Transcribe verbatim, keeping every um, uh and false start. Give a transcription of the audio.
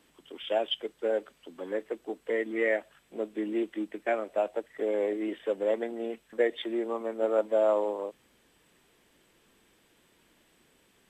като шашката, като балета Копелия, на Билип и така нататък. И съвременни вечери имаме на Радал.